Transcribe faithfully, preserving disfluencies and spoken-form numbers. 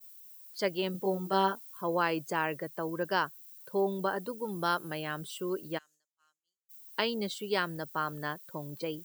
ꯆꯒꯦꯝꯄꯣꯝꯕ, ꯍꯋꯥꯏꯖꯥꯔꯒ ꯇꯧꯔꯒ ꯊꯣꯡꯕ ꯑꯗꯨꯒꯨꯝꯕ ꯃꯌꯥꯝꯁꯨ ꯌꯥꯝꯅ ꯄꯥꯝꯃꯤ, ꯑꯩꯅꯁꯨ ꯌꯥꯝꯅ ꯄꯥꯝꯅ ꯊꯣꯡꯖꯩ꯫